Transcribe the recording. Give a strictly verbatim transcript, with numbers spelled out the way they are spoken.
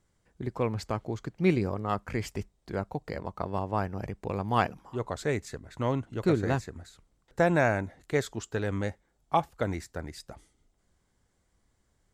Yli kolmesataakuusikymmentä miljoonaa kristittyä kokee vakavaa vainoa eri puolilla maailmaa. Joka seitsemäs, noin joka Kyllä. seitsemäs. Tänään keskustelemme Afganistanista.